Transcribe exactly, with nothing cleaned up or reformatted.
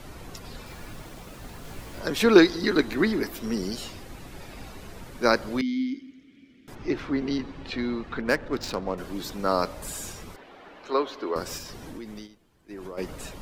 I'm sure you'll agree with me that we, if we need to connect with someone who's not close to us, we need the right